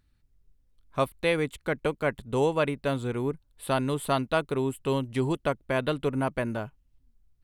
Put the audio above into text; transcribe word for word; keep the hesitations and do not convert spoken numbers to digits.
ਹਫ਼ਤੇ ਵਿੱਚ ਘੱਟੋ ਘੱਟ ਦੋ ਵਾਰੀ ਤਾਂ ਜ਼ਰੂਰ ਸਾਨੂੰ ਸਾਂਤਾ ਕਰੂਜ਼ ਤੋਂ ਜੂਹੂ ਤੱਕ ਪੈਦਲ ਤੁਰਨਾ ਪੈਂਦਾ.